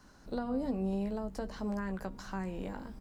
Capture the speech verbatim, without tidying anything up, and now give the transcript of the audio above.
แล้วอย่างนี้เราจะทำงานกับใครอ่ะ